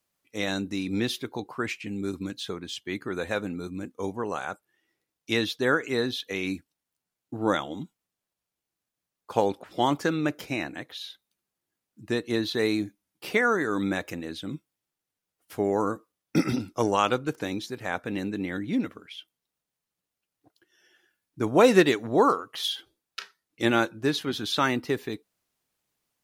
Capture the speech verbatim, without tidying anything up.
and the mystical Christian movement, so to speak, or the heaven movement overlap, is there is a realm called quantum mechanics that is a carrier mechanism for a lot of the things that happen in the near universe. The way that it works, and a, this was a scientific